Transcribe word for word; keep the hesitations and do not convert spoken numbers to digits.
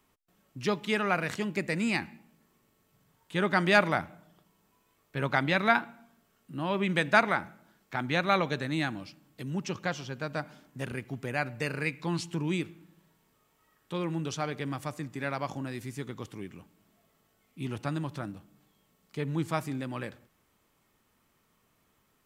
Yo quiero la región que tenía. Quiero cambiarla. Pero cambiarla, no inventarla, cambiarla a lo que teníamos. En muchos casos se trata de recuperar, de reconstruir. Todo el mundo sabe que es más fácil tirar abajo un edificio que construirlo. Y lo están demostrando, que es muy fácil demoler.